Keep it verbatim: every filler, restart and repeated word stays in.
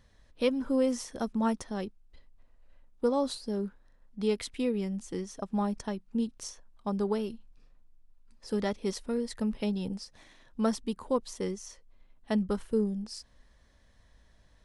Him who is of my type will also the experiences of my type meets on the way, so that his first companions must be corpses and buffoons.